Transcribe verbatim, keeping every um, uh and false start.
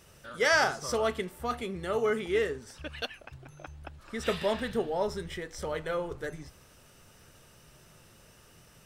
Yeah, so I can fucking know where he is. He has to bump into walls and shit so I know that he's...